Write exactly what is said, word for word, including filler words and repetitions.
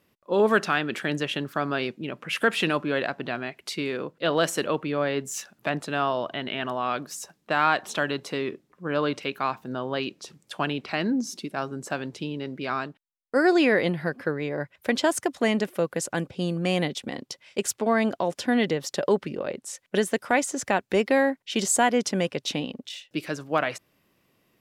Over time, it transitioned from a you know prescription opioid epidemic to illicit opioids, fentanyl, and analogs. That started to really take off in the late twenty tens, two thousand seventeen and beyond. Earlier in her career, Francesca planned to focus on pain management, exploring alternatives to opioids. But as the crisis got bigger, she decided to make a change. Because of what I